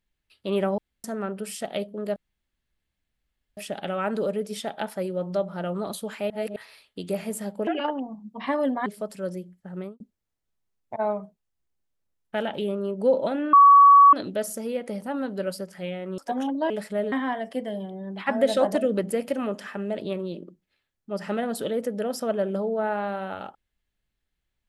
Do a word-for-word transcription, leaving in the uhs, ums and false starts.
يعني لو هو مثلا ما عندوش شقة يكون جاب شقة، لو عنده اوريدي شقة فيوضبها، لو ناقصه حاجة يجهزها كل اه بحاول معاك. الفترة دي، فاهماني؟ اه فلا يعني جو اون، بس هي تهتم بدراستها يعني. اختك انا والله اللي خلال معاها على كده، يعني انا حد بحاول ابقى شاطر دايما. وبتذاكر متحمل يعني، متحملة مسؤولية الدراسة، ولا اللي هو